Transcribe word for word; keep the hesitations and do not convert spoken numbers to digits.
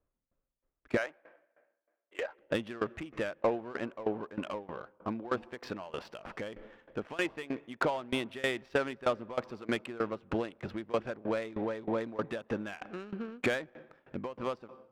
Okay? Yeah. I need you to repeat that over and over and over. I'm worth fixing all this stuff, okay? The funny thing, you calling me and Jade seventy thousand bucks doesn't make either of us blink, because we both had way, way, way more debt than that. Mm-hmm. Okay? And both of us have